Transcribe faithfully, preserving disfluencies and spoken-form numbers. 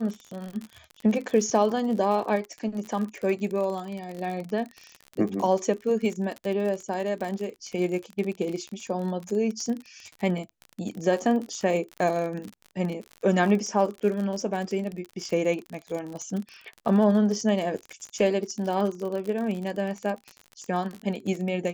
musun? Çünkü kırsalda hani daha artık hani tam köy gibi olan yerlerde Hı hı. altyapı hizmetleri vesaire bence şehirdeki gibi gelişmiş olmadığı için hani zaten şey e, hani önemli bir sağlık durumun olsa bence yine büyük bir şehire gitmek zorundasın. Ama onun dışında hani evet küçük şeyler için daha hızlı olabilir ama yine de mesela şu an hani İzmir'de